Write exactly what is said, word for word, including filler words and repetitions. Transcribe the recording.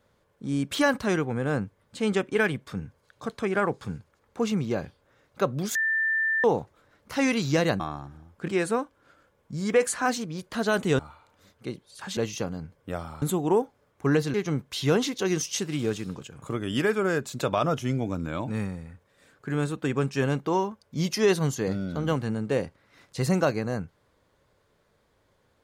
이 피안 타율을 보면은 체인지업 일 할 이 푼, 커터 일 할 오 푼, 포심 이 할. 그러니까 무슨 타율이 이 할이 안 나. 아. 그렇게 해서 이백사십이 타자한테 연... 사실 내주지 않은 야. 연속으로 볼넷을 좀 비현실적인 수치들이 이어지는 거죠. 그러게 이래저래 진짜 만화 주인공 같네요. 네. 그러면서 또 이번 주에는 또 이주혜 선수에 음. 선정됐는데 제 생각에는